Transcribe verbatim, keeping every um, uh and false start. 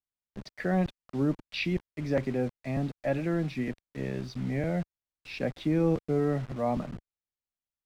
Its current group chief executive and editor-in-chief is Mir Shakil-ur-Rahman.